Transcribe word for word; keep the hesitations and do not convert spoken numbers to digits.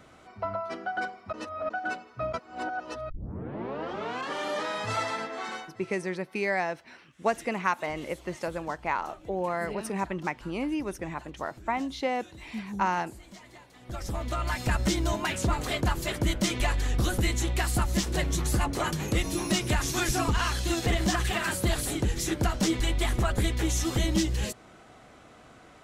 Because there's a fear of what's going to happen if this doesn't work out, or yeah. what's going to happen to my community, what's going to happen to our friendship. Mm-hmm. um,